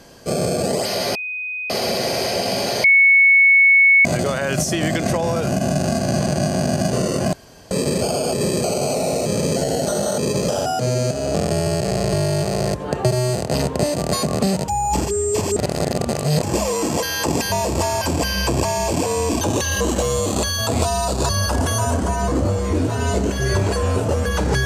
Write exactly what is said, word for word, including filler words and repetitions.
Now go ahead and see if you control it.